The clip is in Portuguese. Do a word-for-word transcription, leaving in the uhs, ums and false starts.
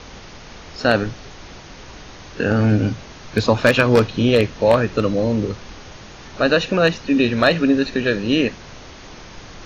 sabe? Então, o pessoal fecha a rua aqui, aí corre todo mundo. Mas acho que uma das trilhas mais bonitas que eu já vi